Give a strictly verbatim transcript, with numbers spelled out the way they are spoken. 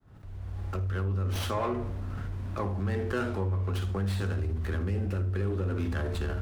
El preu del sòl augmenta com a conseqüència de l'increment del preu de l'habitatge.